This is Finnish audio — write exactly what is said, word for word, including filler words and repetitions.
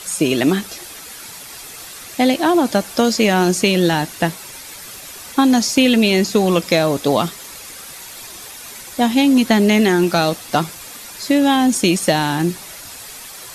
silmät. Eli aloita tosiaan sillä, että anna silmien sulkeutua ja hengitä nenän kautta syvään sisään